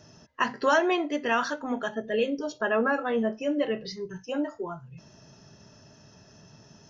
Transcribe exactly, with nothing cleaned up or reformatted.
Actualmente trabaja como cazatalentos para una organización de representación de jugadores.